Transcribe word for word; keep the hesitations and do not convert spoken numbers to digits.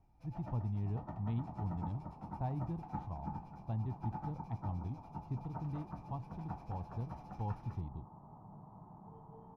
രണ്ടായിരത്തി പതിനേഴ് മെയ് ഒന്നിന് ടൈഗർ ഷ്രോഫ് തന്റെ ട്വിറ്റർ അക്കൗണ്ടിൽ ചിത്രത്തിന്റെ ഫസ്റ്റ് ലുക്ക് പോസ്റ്റർ പോസ്റ്റ് ചെയ്തു.